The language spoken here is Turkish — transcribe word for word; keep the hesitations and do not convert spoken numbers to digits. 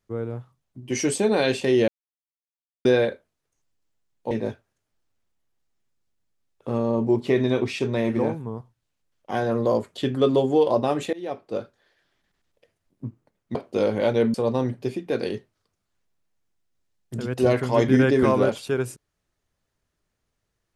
böyle. Düşünsene şey ya. De, o neydi? Aa, bu kendini Lol ışınlayabilen. mu? Aynen Love. Kid'le Love'u adam şey yaptı. Yaptı. Yani sıradan müttefik de değil. Evet, ilk Gittiler önce bir Kaido'yu rekabet devirdiler. içerisinde